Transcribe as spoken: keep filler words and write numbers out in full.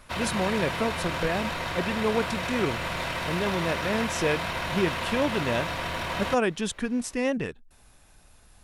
This morning I felt so bad, I didn't know what to do. And then when that man said he had killed Annette, I thought I just couldn't stand it.